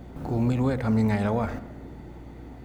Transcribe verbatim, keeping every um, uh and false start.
กูไม่รู้จะทำยังไงแล้วว่ะ